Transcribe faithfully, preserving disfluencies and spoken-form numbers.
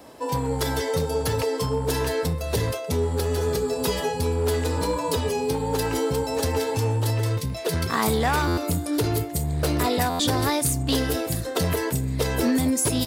Alors, alors je respire, même si